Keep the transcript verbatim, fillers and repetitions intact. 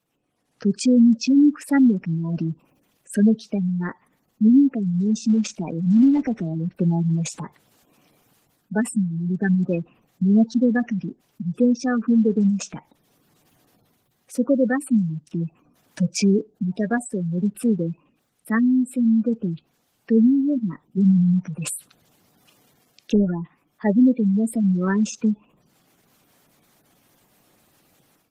途中に中国山脈があり、その北側、二人間に面しました山の中からやってまいりました。バスの乗り場まで、寝起きでばかり自転車を踏んで出ました。そこでバスに乗って、途中、またバスを乗り継いで、山陰線に出て、というような山の中です。今日は初めて皆さんにお会いして、